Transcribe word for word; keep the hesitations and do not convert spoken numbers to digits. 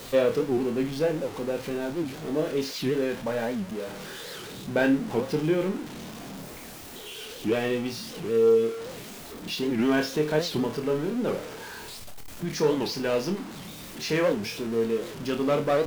Ya tabii orada da güzel, o kadar fena değil ama Eskişehir evet bayağı iyiydi ya. Ben hatırlıyorum, yani biz e, işte üniversite kaç tam hatırlamıyorum da üç olması lazım. Şey olmuştu böyle, Cadılar Bayramı